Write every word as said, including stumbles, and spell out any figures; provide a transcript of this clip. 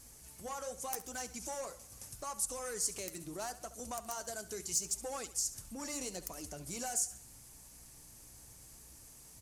one oh five to ninety-four. Top scorer si Kevin Durant na kumamada ng thirty-six points. Muli rin nagpakitang gilas